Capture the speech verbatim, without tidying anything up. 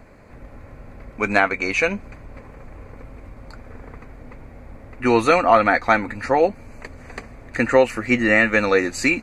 with navigation, dual zone automatic climate control, controls for heated and ventilated seat,